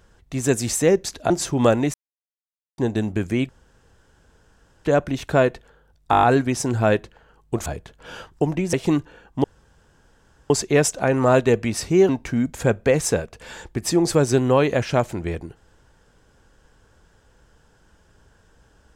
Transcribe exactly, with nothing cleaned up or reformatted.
dieser sich selbst als humanistischen Bewegung, Sterblichkeit, Allwissenheit und Freiheit. Um diese Zeichen muss erst einmal der bisherige Typ verbessert bzw. neu erschaffen werden.